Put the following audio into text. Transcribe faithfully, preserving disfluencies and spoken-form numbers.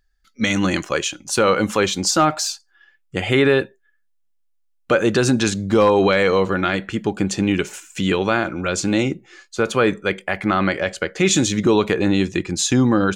mainly inflation. So inflation sucks. You hate it. But it doesn't just go away overnight. People continue to feel that and resonate. So that's why like economic expectations, if you go look at any of the consumer